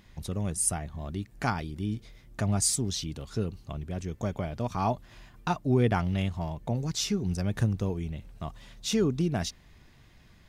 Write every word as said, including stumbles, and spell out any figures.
这拢会使吼，你介意你感觉舒适就好哦，你不要觉得怪怪的都好。啊，有的人呢吼，讲我手唔知要放倒位呢哦，手你若是